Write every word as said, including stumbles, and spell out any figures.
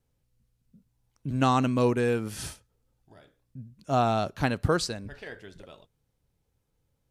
non-emotive right. uh, kind of person. Her character is developed.